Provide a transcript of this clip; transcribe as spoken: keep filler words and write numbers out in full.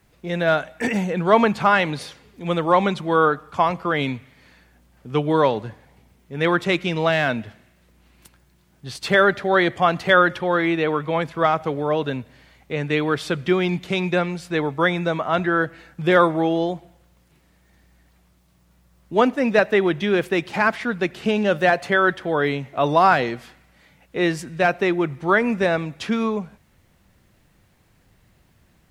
In uh, in Roman times, when the Romans were conquering the world, and they were taking land, just territory upon territory, they were going throughout the world, and, and they were subduing kingdoms, they were bringing them under their rule. One thing that they would do if they captured the king of that territory alive is that they would bring them to